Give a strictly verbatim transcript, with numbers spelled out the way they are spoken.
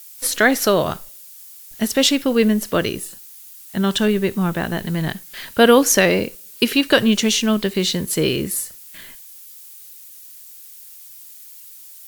stressor, especially for women's bodies. And I'll tell you a bit more about that in a minute. But also, if you've got nutritional deficiencies,